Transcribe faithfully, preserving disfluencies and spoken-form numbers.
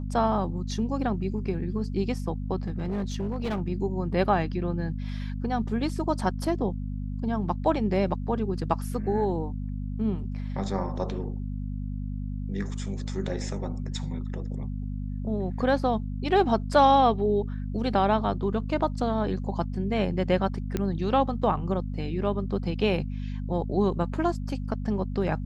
진짜 뭐 중국이랑 미국이 일고 이길 수 없거든. 왜냐면 중국이랑 미국은 내가 알기로는 그냥 분리수거 자체도 그냥 막 버린대. 막 버리고 이제 막 음, 쓰고. 음. 맞아. 나도 미국, 중국 둘 다 있어봤는데 정말 그러더라고. 어, 그래서 이래봤자 뭐 우리나라가 노력해봤자 일 것 같은데, 근데 내가 듣기로는 유럽은 또 안 그렇대. 유럽은 또 되게 어, 오, 막 플라스틱 같은 것도 약간